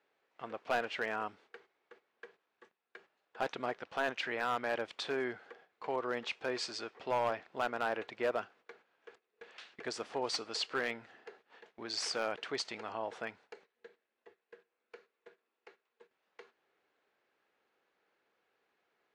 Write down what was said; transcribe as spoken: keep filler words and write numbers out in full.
on the planetary arm. I had to make the planetary arm out of two quarter inch pieces of ply laminated together because the force of the spring was uh, twisting the whole thing.